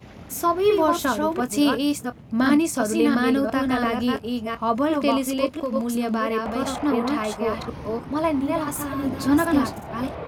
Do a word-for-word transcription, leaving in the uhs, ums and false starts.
सबै वर्षहरूपछि मानिसहरूले मानवताका लागि हबल टेलिस्कोपको मूल्यबारे प्रश्न उठाएको मलाई निराशाजनक लाग्यो।